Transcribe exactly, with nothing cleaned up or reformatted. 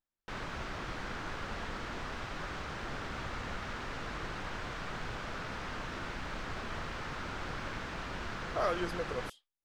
Ah, diez metros.